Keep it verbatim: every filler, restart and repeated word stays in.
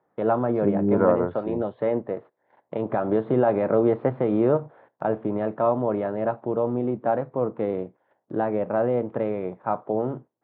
que la mayoría sí, que mueren son sí. inocentes. En cambio, si la guerra hubiese seguido, al fin y al cabo morían eran puros militares, porque la guerra de entre Japón